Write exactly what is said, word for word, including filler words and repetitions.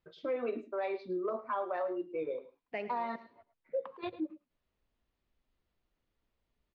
true inspiration. Look how well you're doing. Thank you. Um,